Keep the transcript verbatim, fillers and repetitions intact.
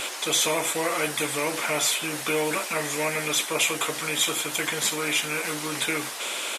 The software I develop has to build and run in a special company-specific installation in Ubuntu.